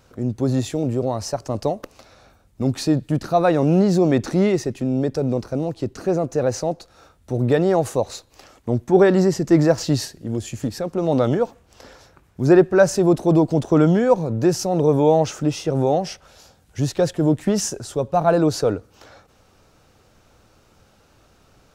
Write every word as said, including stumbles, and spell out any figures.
une position durant un certain temps. Donc c'est du travail en isométrie et c'est une méthode d'entraînement qui est très intéressante pour gagner en force. Donc pour réaliser cet exercice, il vous suffit simplement d'un mur. Vous allez placer votre dos contre le mur, descendre vos hanches, fléchir vos hanches, jusqu'à ce que vos cuisses soient parallèles au sol.